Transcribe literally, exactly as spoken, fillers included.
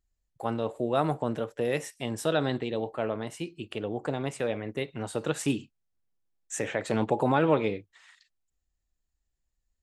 cuando jugamos contra ustedes en solamente ir a buscarlo a Messi y que lo busquen a Messi, obviamente nosotros sí. Se reacciona un poco mal porque